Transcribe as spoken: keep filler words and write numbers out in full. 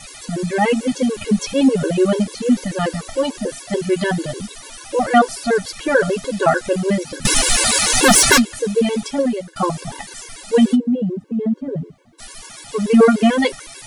and drag the tin continually when its use is either pointless and redundant, or else serves purely to darken wisdom. He speaks of the Antillian complex when he means the Antilles. From the organic